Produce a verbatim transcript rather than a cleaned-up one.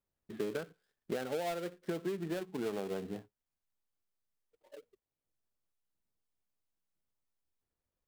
şeyler. Yani o aradaki köprüyü güzel kuruyorlar bence.